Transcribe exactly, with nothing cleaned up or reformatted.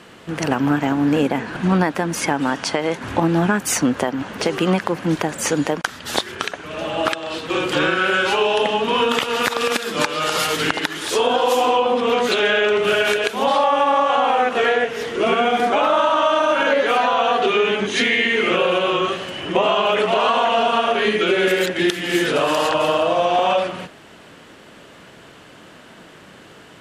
De la Marea Unire. Nu ne dăm seama ce onorați suntem, ce binecuvântați suntem.